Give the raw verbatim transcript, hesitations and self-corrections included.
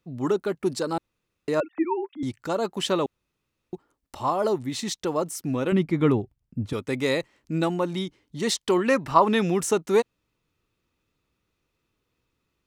ಬುಡಕಟ್ಟು ಜನಾಂಗದವ್ರ್ ತಯಾರ್ಸಿರೋ ಈ ಕರಕುಶಲ ವಸ್ತುಗಳು ಭಾಳ ವಿಶಿಷ್ಟವಾದ್ ಸ್ಮರಣಿಕೆಗಳು, ಜೊತೆಗೆ ನಮ್ಮಲ್ಲಿ ಎಷ್ಟೊಳ್ಳೆ ಭಾವ್ನೆ ಮೂಡ್ಸತ್ವೆ.